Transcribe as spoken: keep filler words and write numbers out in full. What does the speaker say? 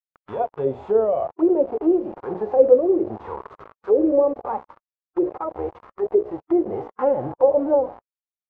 Yep, they sure are. We make it easy for him to save on all his insurance. All in one place, with coverage that fits his business and bottom line.